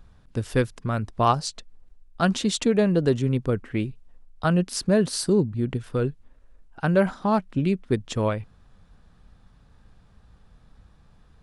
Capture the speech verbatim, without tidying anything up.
The fifth month passed, and she stood under the juniper tree, and it smelled so beautiful, and her heart leaped with joy.